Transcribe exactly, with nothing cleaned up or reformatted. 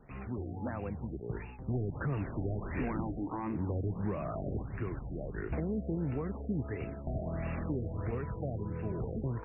Now in theaters. When it comes to action, let it ride. Ghost Rider. Anything worth keeping is worth fighting for.